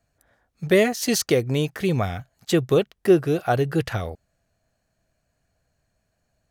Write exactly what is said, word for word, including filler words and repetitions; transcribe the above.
बे चीजकेकनि क्रिमआ जोबोद गोगो आरो गोथाव।